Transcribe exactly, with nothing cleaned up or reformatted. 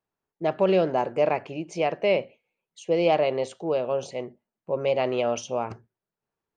Napoleondar Gerrak iritsi arte, suediarren esku egon zen Pomerania osoa.